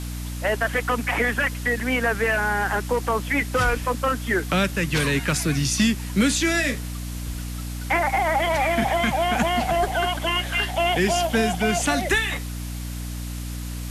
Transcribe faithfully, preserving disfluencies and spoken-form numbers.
Eh, t'as fait comme Cahuzac, c'est lui, il avait un, un compte en Suisse, toi un contentieux. Ah, ta gueule, allez, casse-toi d'ici. Monsieur Espèce de saleté.